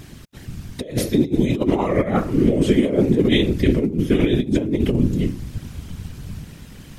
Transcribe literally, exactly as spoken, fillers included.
Testi di Guido Morra, musiche, arrangiamenti e produzione di Gianni Togni.